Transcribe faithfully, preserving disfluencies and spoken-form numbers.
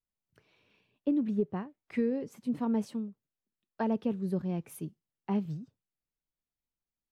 Et n'oubliez pas que c'est une formation à laquelle vous aurez accès à vie,